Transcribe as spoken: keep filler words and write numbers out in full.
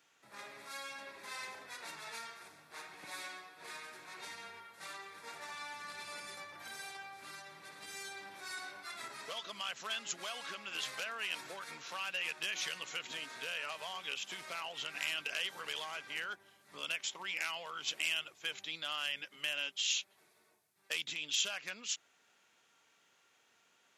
Welcome, my friends. Welcome to this very important Friday edition, the fifteenth day of August two thousand eight. We're going to be live here for the next three hours and fifty-nine minutes, eighteen seconds.